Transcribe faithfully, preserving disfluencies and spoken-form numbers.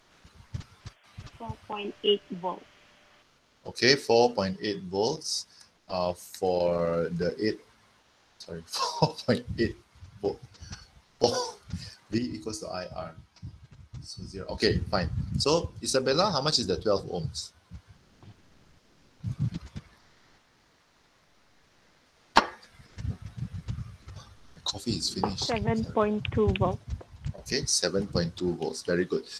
four point eight volts. Okay, four point eight volts uh, for the eight, sorry, four point eight volt. V equals to I R. So zero. Okay, fine. So Isabella, how much is the twelve ohms? Coffee is finished. seven point two volts. Okay, seven point two volts. Very good.